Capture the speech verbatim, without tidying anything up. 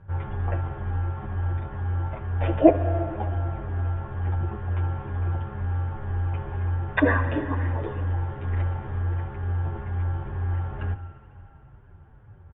Take it. Now give up.